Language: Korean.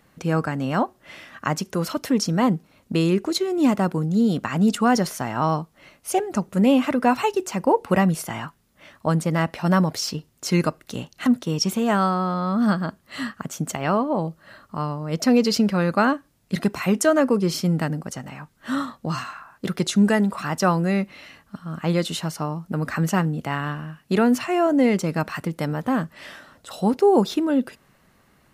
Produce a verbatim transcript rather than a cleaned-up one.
되어가네요. 아직도 서툴지만 매일 꾸준히 하다 보니 많이 좋아졌어요. 쌤 덕분에 하루가 활기차고 보람 있어요. 언제나 변함없이 즐겁게 함께 해주세요. 아, 진짜요? 어, 애청해주신 결과 이렇게 발전하고 계신다는 거잖아요. 와, 이렇게 중간 과정을 어, 알려주셔서 너무 감사합니다. 이런 사연을 제가 받을 때마다 저도 힘을